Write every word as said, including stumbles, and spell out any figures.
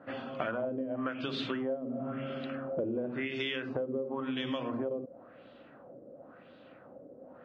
على نعمة الصيام التي هي سبب لمغفرة